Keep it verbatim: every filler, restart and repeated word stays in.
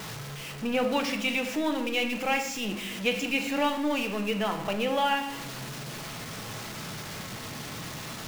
Меня больше телефон у меня не проси. Я тебе все равно его не дам, поняла?